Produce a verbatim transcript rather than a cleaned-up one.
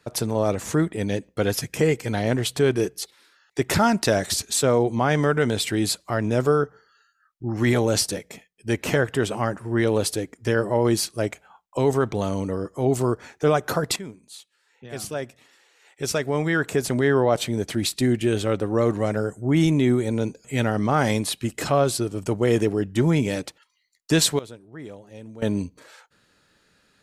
nuts and a lot of fruit in it, but it's a cake. And I understood that the context. So my murder mysteries are never realistic. The characters aren't realistic. They're always like overblown or over, they're like cartoons. Yeah. It's like, it's like when we were kids and we were watching the Three Stooges or the Roadrunner, we knew in, in our minds, because of the way they were doing it, this wasn't real. And when